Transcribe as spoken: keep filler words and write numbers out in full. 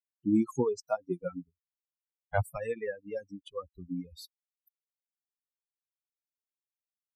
tu hijo está llegando. Rafael le había dicho a Tobías.